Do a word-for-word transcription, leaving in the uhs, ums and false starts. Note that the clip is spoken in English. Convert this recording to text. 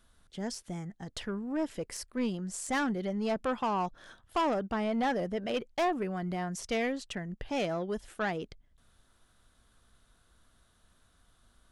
Just then a terrific scream sounded in the upper hall, followed by another that made everyone downstairs turn pale with fright.